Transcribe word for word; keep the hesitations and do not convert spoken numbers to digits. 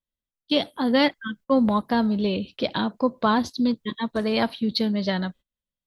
कि अगर आपको मौका मिले कि आपको पास्ट में जाना पड़े या फ्यूचर में जाना पड़े,